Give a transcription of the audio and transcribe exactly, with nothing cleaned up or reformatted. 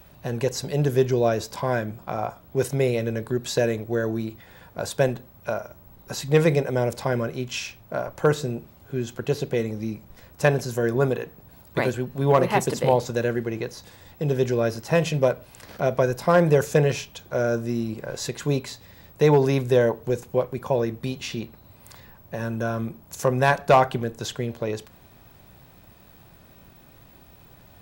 and get some individualized time uh, with me and in a group setting where we uh, spend uh, a significant amount of time on each uh, person who's participating. The attendance is very limited because right. we, we want to keep it small so that everybody gets individualized attention. But uh, by the time they're finished uh, the uh, six weeks, they will leave there with what we call a beat sheet. And um, from that document, the screenplay is